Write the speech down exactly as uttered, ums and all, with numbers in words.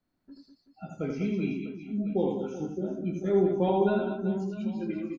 Afegiu-hi un pols de sucre i feu-ho coure uns quinze minuts.